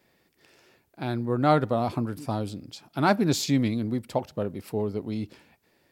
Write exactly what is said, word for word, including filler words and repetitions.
And we're now at about one hundred thousand. And I've been assuming, and we've talked about it before, that we